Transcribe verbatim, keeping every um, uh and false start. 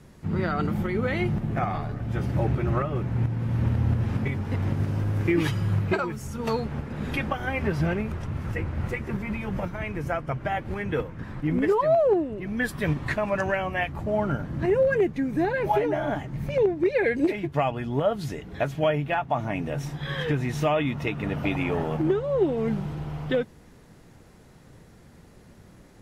We are on the freeway? No, just open road. He, he would, he would smoke. Get behind us, honey. Take take the video behind us out the back window. You missed no. him. You missed him coming around that corner. I don't want to do that. I why feel, not? I feel weird. He probably loves it. That's why he got behind us. It's because he saw you taking a video of him. No.